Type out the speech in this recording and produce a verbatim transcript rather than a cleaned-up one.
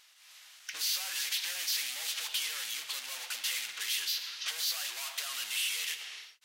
This site is experiencing multiple Keter and Euclid level containment breaches. Full site lockdown initiated.